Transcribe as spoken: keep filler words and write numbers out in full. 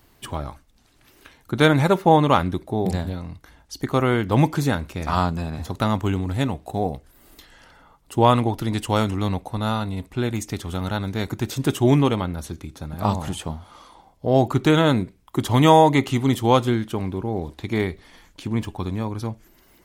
좋아요. 그때는 헤드폰으로 안 듣고 네. 그냥 스피커를 너무 크지 않게 아, 적당한 볼륨으로 해놓고 좋아하는 곡들 이제 좋아요 눌러놓거나 아니 플레이리스트에 저장을 하는데 그때 진짜 좋은 노래 만났을 때 있잖아요. 아 그렇죠. 어 그때는 그 저녁에 기분이 좋아질 정도로 되게 기분이 좋거든요. 그래서